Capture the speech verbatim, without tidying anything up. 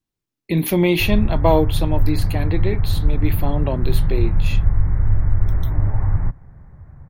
Information about some of these candidates may be found on this page.